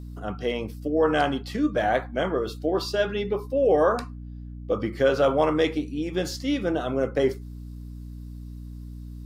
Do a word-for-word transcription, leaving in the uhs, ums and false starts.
I'm paying four ninety-two back. Remember, it was four seventy before, but because I want to make it even Steven, I'm going to pay